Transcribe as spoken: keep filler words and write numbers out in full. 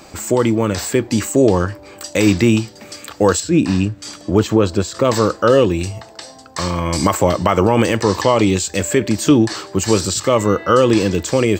forty-one and fifty-four A D or C E, which was discovered early. Um, my fault, by the Roman Emperor Claudius in fifty-two, which was discovered early in the twentieth